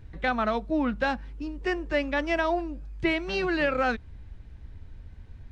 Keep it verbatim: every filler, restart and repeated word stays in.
cámara oculta intenta engañar a un temible radio.